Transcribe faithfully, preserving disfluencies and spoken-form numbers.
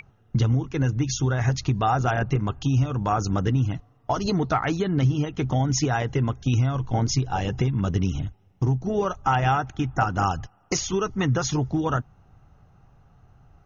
जमहूर के नजदीक सूरह हज की बाज आयतें मक्की हैं और बाज मदनी हैं, और ये मुतअय्यन नहीं है कि कौन सी आयतें मक्की हैं और कौन सी आयतें मदनी हैं। रुकू और आयात की तादाद, इस सूरत में दस रुकू और